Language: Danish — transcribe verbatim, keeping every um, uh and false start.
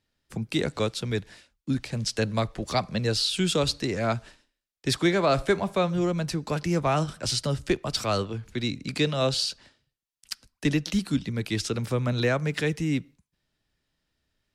fungerer godt som et udkants Danmark-program, men jeg synes også, det er, det skulle ikke have været femogfyrre minutter, men det kunne godt lige have været, altså sådan noget femogtredive, fordi igen også, det er lidt ligegyldigt med gæster, for man lærer dem ikke rigtig,